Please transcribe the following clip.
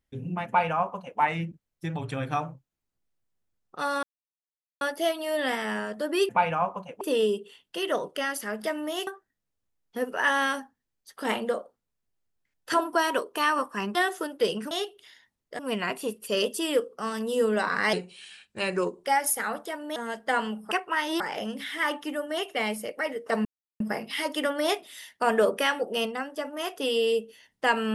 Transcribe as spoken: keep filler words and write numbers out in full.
Những máy bay đó có thể bay trên bầu trời không? Ờ, theo như là tôi biết Bay đó có thể thì cái độ cao sáu trăm mét thì, à, khoảng độ thông qua độ cao và khoảng cách phương tiện không mét. Người lái thì sẽ chia được ờ, nhiều loại là độ cao sáu trăm mét, ờ, tầm cấp bay khoảng hai ki lô mét là sẽ bay được tầm khoảng hai ki lô mét, còn độ cao một nghìn năm trăm mét thì tầm